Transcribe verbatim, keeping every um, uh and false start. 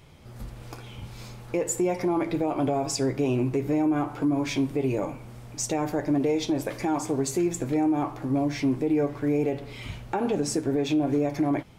It's the Economic Development Officer again, the Valemount promotion video. Staff recommendation is that Council receives the Valemount promotion video created under the supervision of the Economic